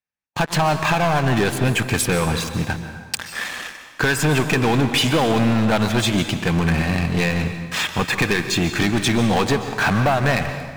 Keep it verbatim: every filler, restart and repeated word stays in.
화창한 파란 하늘이었으면 좋겠어요 하셨습니다. 그랬으면 좋겠는데 오늘 비가 온다는 소식이 있기 때문에 예, 어떻게 될지, 그리고 지금 어제 간밤에